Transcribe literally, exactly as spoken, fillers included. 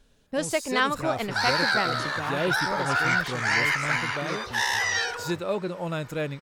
Heel economical and effective remedy. Jij ziet alles in losgemaakt bij. Ze zitten ook in de online training